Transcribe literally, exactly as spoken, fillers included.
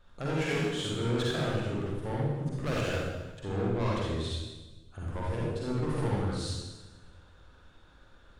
Other ships are various kinds will perform with pleasure to all parties, and profit to the performers.